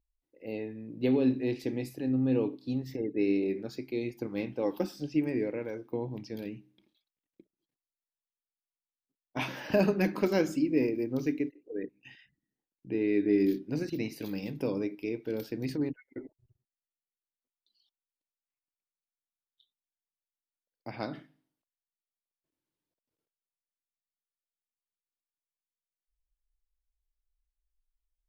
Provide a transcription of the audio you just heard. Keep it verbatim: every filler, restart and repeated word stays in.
en- llevo el, el semestre número quince de no sé qué instrumento, o cosas así medio raras, ¿cómo funciona ahí? Una cosa así de, de no sé qué tipo de, de, de, no sé si de instrumento o de qué, pero se me hizo bien raro. Ajá.